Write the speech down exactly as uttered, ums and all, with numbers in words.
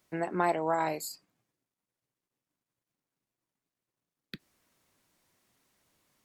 that might arise.